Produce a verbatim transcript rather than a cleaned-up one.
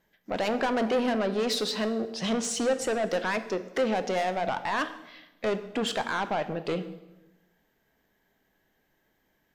Hvordan gør man det her, når Jesus han, han siger til dig direkte, det her det er, hvad der er, du skal arbejde med det.